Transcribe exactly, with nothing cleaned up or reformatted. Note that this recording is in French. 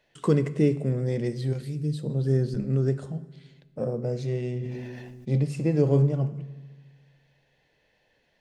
connectés, qu'on ait les yeux rivés sur nos, é- nos écrans, euh, bah, j'ai, j'ai décidé de revenir un peu